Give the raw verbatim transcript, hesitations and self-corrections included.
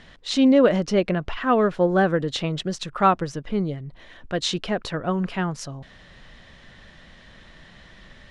She knew it had taken a powerful lever to change Mister Cropper's opinion, but she kept her own counsel.